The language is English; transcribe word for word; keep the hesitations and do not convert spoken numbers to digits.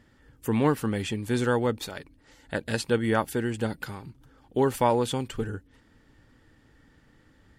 For more information, visit our website at s w outfitters dot com or follow us on Twitter